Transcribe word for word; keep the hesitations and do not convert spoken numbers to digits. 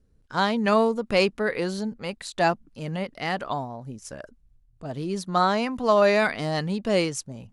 "I know the paper isn't mixed up in it at all," he said, "but he's my employer and he pays me.